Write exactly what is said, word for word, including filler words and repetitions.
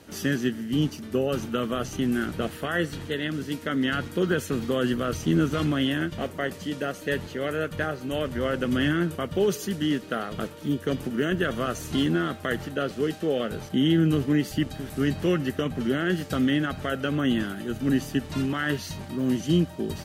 setecentas e vinte doses da vacina da Pfizer. Queremos encaminhar todas essas doses de vacinas amanhã, a partir das sete horas até as nove horas da manhã, para possibilitar aqui em Campo Grande a vacina a partir das oito horas. E nos municípios do entorno de Campo Grande também na parte da manhã. E os municípios mais longínquos